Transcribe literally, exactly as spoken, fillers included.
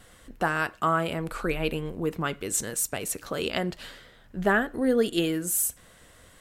that I am creating with my business, basically. And that really is